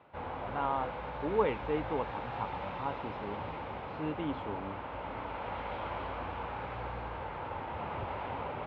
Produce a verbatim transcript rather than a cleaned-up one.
那虎尾这一座糖厂呢，它其实是隶属于